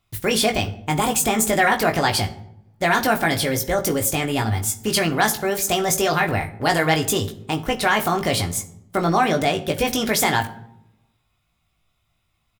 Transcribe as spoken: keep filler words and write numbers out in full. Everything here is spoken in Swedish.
Free shipping, and that extends to their outdoor collection. Their outdoor furniture is built to withstand the elements, featuring rust-proof stainless steel hardware, weather-ready teak, and quick-dry foam cushions. For Memorial Day, get fifteen percent off